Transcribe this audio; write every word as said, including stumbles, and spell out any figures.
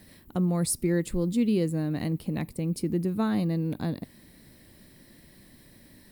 a more spiritual Judaism and connecting to the divine. And uh,